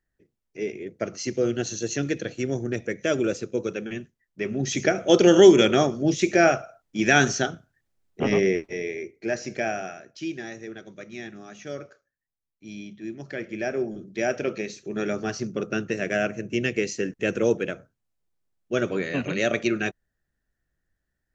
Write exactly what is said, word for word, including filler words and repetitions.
eh, participo de una asociación que trajimos un espectáculo hace poco también de música, otro rubro, ¿no? Música y danza, eh, eh, clásica china, es de una compañía de Nueva York, y tuvimos que alquilar un teatro que es uno de los más importantes de acá de Argentina, que es el Teatro Ópera. Bueno, porque en realidad requiere una